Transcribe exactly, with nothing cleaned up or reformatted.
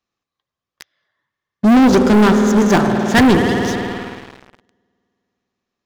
Музыка нас связала с Америкой.